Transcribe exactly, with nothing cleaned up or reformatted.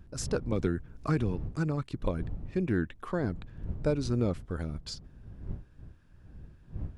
A stepmother, idle, unoccupied, hindered, cramped. That is enough, perhaps.